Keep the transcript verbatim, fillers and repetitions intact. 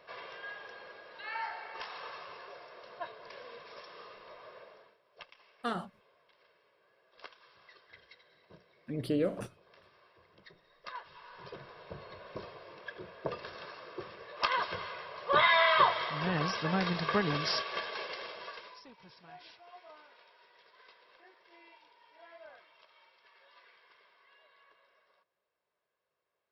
Ah, anche io. There's the moment of brilliance. Super smash.